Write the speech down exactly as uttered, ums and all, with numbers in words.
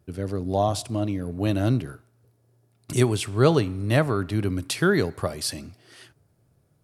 have ever lost money or went under, it was really never due to material pricing.